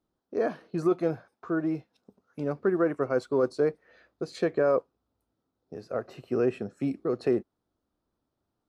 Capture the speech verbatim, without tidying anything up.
yeah, he's looking pretty, you know, pretty ready for high school, I'd say. Let's check out his articulation. Feet rotate